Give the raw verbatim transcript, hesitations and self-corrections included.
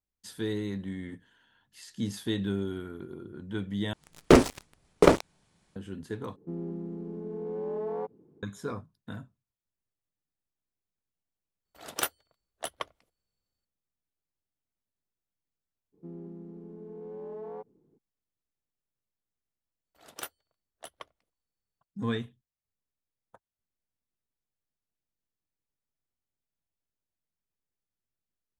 se fait du, ce qui se fait de, de bien, je ne sais pas. C'est ça, hein. Oui.